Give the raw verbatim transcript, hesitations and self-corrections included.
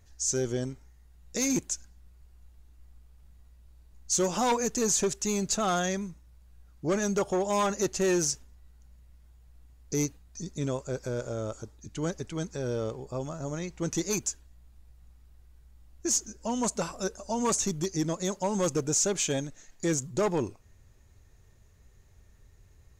seven, eight. So how it is fifteen times when in the Quran it is eight, you know, uh, uh, uh, twenty, uh, how, how many? twenty-eight. This is almost the, almost you know almost the deception is double.